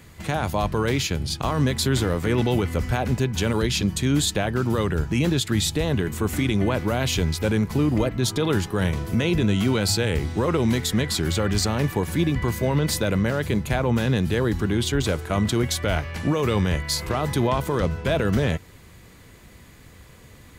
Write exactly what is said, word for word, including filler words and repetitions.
C A F operations. Our mixers are available with the patented Generation two staggered rotor, the industry standard for feeding wet rations that include wet distiller's grain. Made in the U S A, Roto-Mix mixers are designed for feeding performance that American cattlemen and dairy producers have come to expect. Roto-Mix, proud to offer a better mix.